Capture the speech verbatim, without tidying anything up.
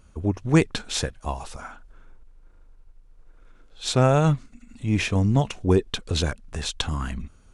would wit, said Arthur. Sir, ye shall not wit as at this time,